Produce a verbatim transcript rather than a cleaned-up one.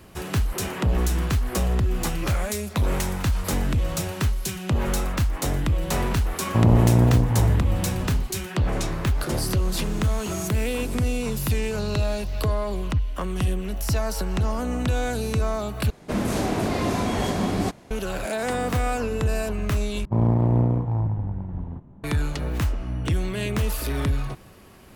I'm hypnotized and under your could ever let me you, you make me feel